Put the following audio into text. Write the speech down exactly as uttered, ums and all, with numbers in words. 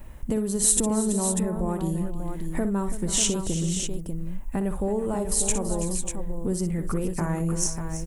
There was a storm in all her body, her mouth was shaken, and her whole life's trouble was in her great eyes.